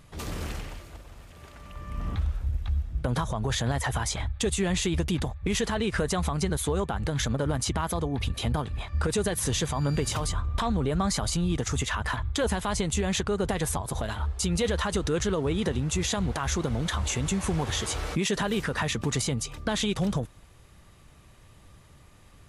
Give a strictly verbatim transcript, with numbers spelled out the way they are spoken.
等他缓过神来，才发现这居然是一个地洞。于是他立刻将房间的所有板凳什么的乱七八糟的物品填到里面。可就在此时，房门被敲响，汤姆连忙小心翼翼地出去查看，这才发现居然是哥哥带着嫂子回来了。紧接着他就得知了唯一的邻居山姆大叔的农场全军覆没的事情。于是他立刻开始布置陷阱，那是一桶桶